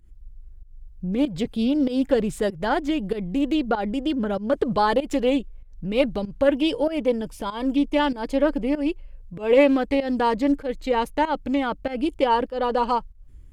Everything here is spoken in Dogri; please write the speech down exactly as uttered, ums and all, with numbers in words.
में जकीन नेईं करी सकदा जे गड्डी दी बाडी दी मरम्मत बारे च रेही! में बंपर गी होए दे नुकसान गी ध्याना च रखदे होई बड़े मते अंदाजन खर्चे आस्तै अपने आपै गी त्यार करा दा हा।